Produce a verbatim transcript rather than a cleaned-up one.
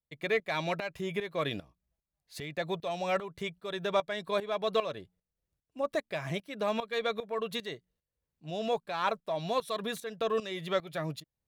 ଏକରେ କାମଟା ଠିକ୍‌ରେ କରିନ, ସେଇଟାକୁ ତମ ଆଡ଼ୁ ଠିକ୍ କରିଦେବା ପାଇଁ କହିବା ବଦଳରେ, ମୋତେ କାହିଁକି ଧମକେଇବାକୁ ପଡ଼ୁଚି ଯେ ମୁଁ ମୋ କାର୍ ତମ ସର୍ଭିସ୍ ସେଣ୍ଟରରୁ ନେଇଯିବାକୁ ଚାହୁଁଚି?